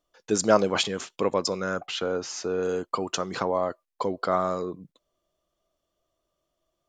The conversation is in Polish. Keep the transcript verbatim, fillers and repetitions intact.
te zmiany właśnie wprowadzone przez coacha Michała Kołka